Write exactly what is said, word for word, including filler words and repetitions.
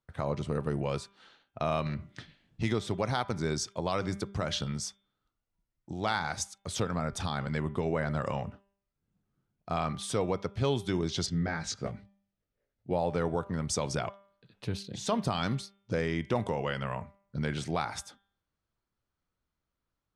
psychologist, whatever he was. Um, he goes, so what happens is a lot of these depressions last a certain amount of time and they would go away on their own. Um, so what the pills do is just mask them while they're working themselves out. Interesting. Sometimes they don't go away on their own and they just last.